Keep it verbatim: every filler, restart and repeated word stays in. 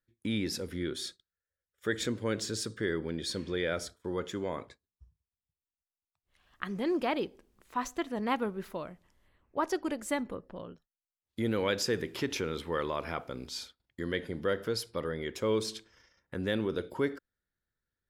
Ease of use. Friction points disappear when you simply ask for what you want. And then get it, faster than ever before. What's a good example, Paul? You know, I'd say the kitchen is where a lot happens. You're making breakfast, buttering your toast, and then with a quick